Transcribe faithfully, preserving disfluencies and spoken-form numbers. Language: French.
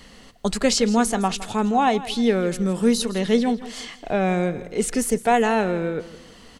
En tout cas, chez moi, ça marche trois mois et puis euh, je me rue sur les rayons. Euh, est-ce que c'est pas là euh,